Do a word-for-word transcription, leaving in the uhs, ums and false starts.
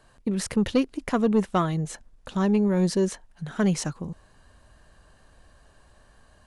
It was completely covered with vines, climbing roses and honeysuckle.